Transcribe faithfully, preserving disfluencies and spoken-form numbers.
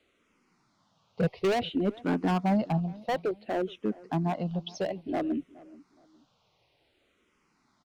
Der Querschnitt war dabei einem Viertelteilstück einer Ellipse entnommen.